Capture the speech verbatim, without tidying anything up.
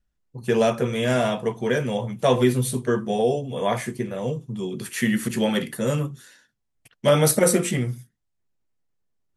Porque lá também a procura é enorme. Talvez um Super Bowl, eu acho que não, do, do time de futebol americano. Mas, mas qual é seu time?